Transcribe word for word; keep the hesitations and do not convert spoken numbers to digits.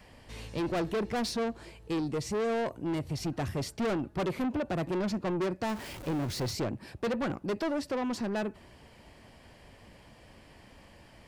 En cualquier caso, el deseo necesita gestión, por ejemplo, para que no se convierta en obsesión. Pero bueno, de todo esto vamos a hablar